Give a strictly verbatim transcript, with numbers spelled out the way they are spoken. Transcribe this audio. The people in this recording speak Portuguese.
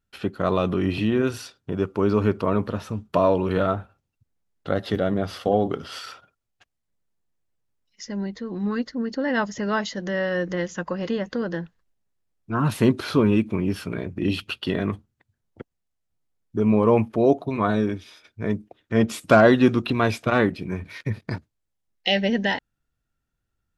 ficar lá dois dias e depois eu retorno para São Paulo já para tirar minhas folgas. Isso é muito, muito, muito legal. Você gosta da- dessa correria toda? Ah, sempre sonhei com isso, né? Desde pequeno. Demorou um pouco, mas an- antes tarde do que mais tarde, né? É verdade.